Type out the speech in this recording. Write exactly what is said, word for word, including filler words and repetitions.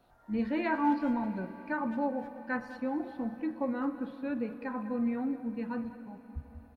Les réarrangements de carbocation sont plus communs que ceux des carbonions ou des radicaux.